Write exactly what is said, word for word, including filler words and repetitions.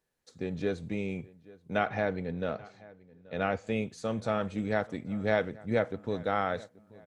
than just being not having enough. And I think sometimes you have to you have it you have to put guys